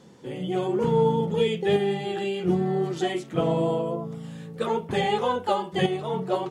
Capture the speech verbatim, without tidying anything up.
Ayant l'oubli des rilous, j'exclore. Canteron, canteron, canteron.